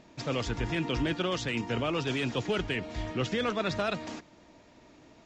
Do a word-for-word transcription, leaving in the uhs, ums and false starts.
hasta los setecientos metros e intervalos de viento fuerte. Los cielos van a estar